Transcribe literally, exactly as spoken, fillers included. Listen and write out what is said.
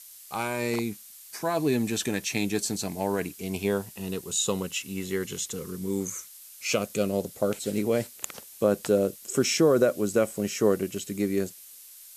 I probably am just going to change it since I'm already in here, and it was so much easier just to remove, shotgun all the parts anyway. But uh, for sure, that was definitely shorter, just to give you